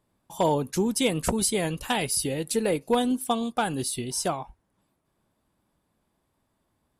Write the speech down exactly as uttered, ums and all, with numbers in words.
后逐渐出现太学之类官方办的学校。